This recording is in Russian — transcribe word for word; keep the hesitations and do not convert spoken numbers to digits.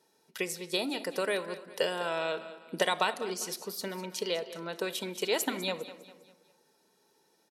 произведения, которые вот, э, дорабатывались искусственным интеллектом. Это очень интересно. Мне вот